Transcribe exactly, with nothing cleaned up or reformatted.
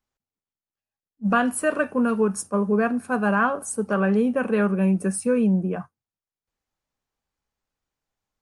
Van ser reconeguts pel govern federal sota la Llei de Reorganització Índia.